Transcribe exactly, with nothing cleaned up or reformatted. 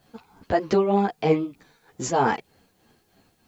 Pandora and Za